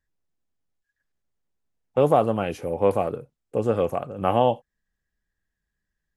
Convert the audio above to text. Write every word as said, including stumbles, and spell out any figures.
合法的买球，合法的都是合法的。然后